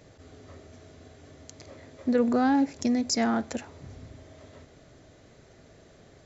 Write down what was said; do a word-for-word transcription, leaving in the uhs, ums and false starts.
другая в кинотеатр